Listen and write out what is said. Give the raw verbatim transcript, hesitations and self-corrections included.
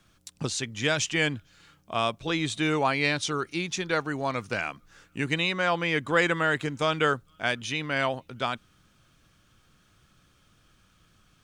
a suggestion, uh, please do. I answer each and every one of them. You can email me at great american thunder at gmail dot com.